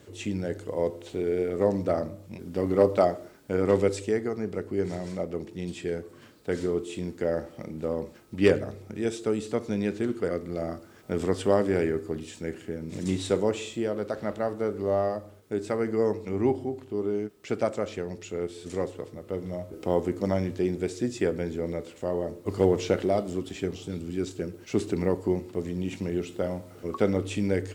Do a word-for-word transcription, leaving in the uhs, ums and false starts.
odcinek od ronda do Grota Roweckiego, no i brakuje nam na domknięcie tego odcinka do Bielan. Jest to istotne nie tylko dla Wrocławia i okolicznych miejscowości, ale tak naprawdę dla całego ruchu, który przetacza się przez Wrocław. Na pewno po wykonaniu tej inwestycji, a będzie ona trwała około trzech lat, w dwa tysiące dwudziestym szóstym roku powinniśmy już ten, ten odcinek